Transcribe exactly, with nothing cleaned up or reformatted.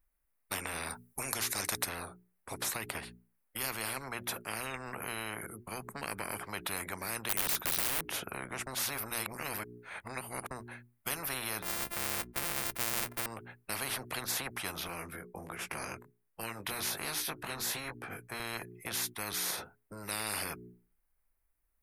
eine umgestaltete Propsteikirche. Ja, wir haben mit allen äh, Gruppen, aber auch mit der Gemeinde insgesamt äh, gesprochen, wenn wir jetzt, nach welchen Prinzipien sollen wir umgestalten? Und das erste Prinzip äh, ist das Nahe.